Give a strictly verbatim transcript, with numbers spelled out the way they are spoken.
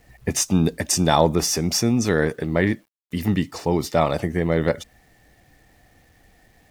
it's it's now The Simpsons, or it might even be closed down. I think they might have.